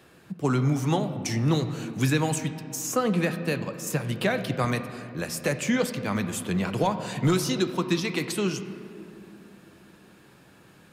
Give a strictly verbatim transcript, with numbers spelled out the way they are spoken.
pour le mouvement du nom. Vous avez ensuite cinq vertèbres cervicales qui permettent la stature, ce qui permet de se tenir droit, mais aussi de protéger quelque chose